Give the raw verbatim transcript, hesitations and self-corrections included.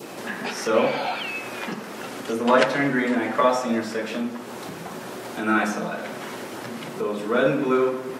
So, as the light turned green and I crossed the intersection, and then I saw it. Those red and blue